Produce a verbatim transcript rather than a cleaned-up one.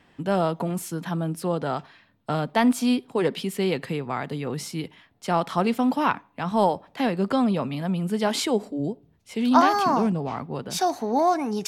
的公司他们做的呃单机或者 P C 也可以玩的游戏，叫逃离方块，然后它有一个更有名的名字叫锈湖，其实应该挺多人都玩过的。哦、锈湖你